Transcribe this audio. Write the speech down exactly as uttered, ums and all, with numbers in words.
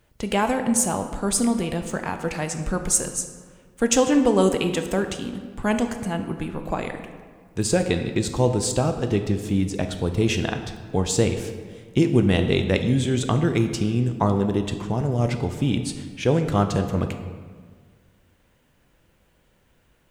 to gather and sell personal data for advertising purposes. For children below the age of thirteen, parental consent would be required. The second is called the Stop Addictive Feeds Exploitation Act, or SAFE. It would mandate that users under eighteen are limited to chronological feeds showing content from a